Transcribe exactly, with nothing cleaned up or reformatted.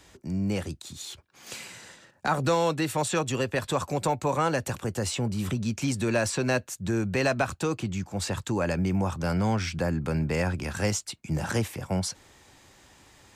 Neriki. Ardent défenseur du répertoire contemporain, l'interprétation d'Ivry Gitlis de la sonate de Béla Bartók et du concerto à la mémoire d'un ange d'Alban Berg reste une référence